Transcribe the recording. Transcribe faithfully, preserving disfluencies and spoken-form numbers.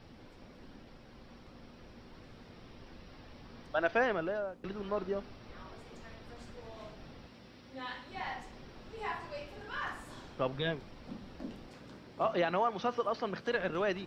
ما انا فاهم اللي هي جليد النار دي. طب جامد. اه يعني هو المسلسل اصلا مخترع الروايه دي.